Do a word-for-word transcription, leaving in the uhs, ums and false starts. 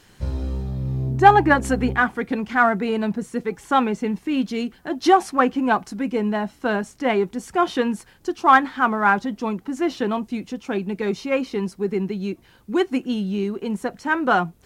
Delegates at the African, Caribbean and Pacific Summit in Fiji are just waking up to begin their first day of discussions to try and hammer out a joint position on future trade negotiations within the U with the E U in September.